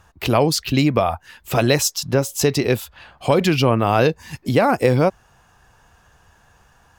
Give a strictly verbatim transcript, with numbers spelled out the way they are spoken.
Klaus Kleber verlässt das Z D F-Heute-Journal. Ja, er hört